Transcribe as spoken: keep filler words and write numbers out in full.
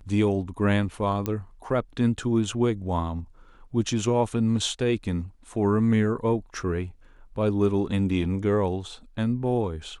The old grandfather crept into his wigwam, which is often mistaken for a mere oak tree by little Indian girls and boys.